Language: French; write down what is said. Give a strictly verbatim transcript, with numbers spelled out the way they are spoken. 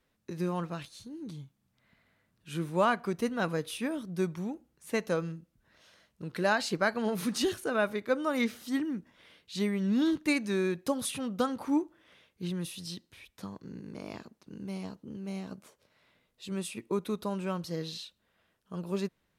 Devant le parking, je vois à côté de ma voiture, debout, cet homme. Donc là, je sais pas comment vous dire, ça m'a fait comme dans les films. J'ai eu une montée de tension d'un coup. Et je me suis dit, putain, merde, merde, merde. Je me suis auto-tendu un piège. En gros, j'ai...